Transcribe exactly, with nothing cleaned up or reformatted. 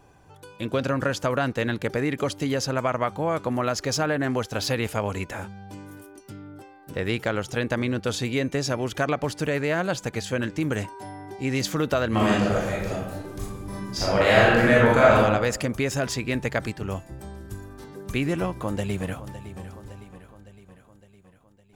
Encuentra un restaurante en el que pedir costillas a la barbacoa como las que salen en vuestra serie favorita. Dedica los treinta minutos siguientes a buscar la postura ideal hasta que suene el timbre y disfruta del momento perfecto. Saborea el primer bocado a la vez que empieza el siguiente capítulo. Pídelo con Deliveroo.